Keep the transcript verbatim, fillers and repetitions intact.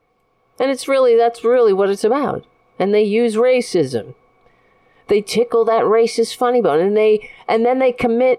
And it's really, that's really what it's about. And they use racism. They tickle that racist funny bone, and they, and then they commit